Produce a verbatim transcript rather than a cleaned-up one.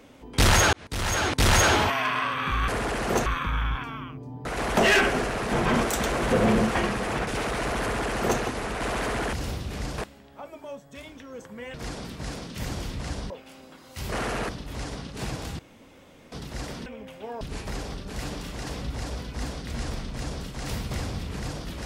I'm the most dangerous man. In the world.